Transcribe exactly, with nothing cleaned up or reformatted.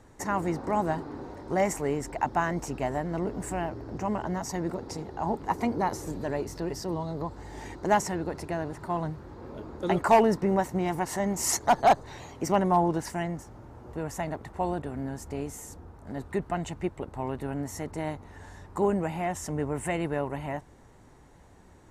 Harvey's brother, Leslie, has got a band together and they're looking for a drummer, and that's how we got to, I hope, I think that's the right story, it's so long ago, but that's how we got together with Colin. And Colin's been with me ever since. He's one of my oldest friends. We were signed up to Polydor in those days, and there's a good bunch of people at Polydor, and they said, uh, go and rehearse, and we were very well rehearsed.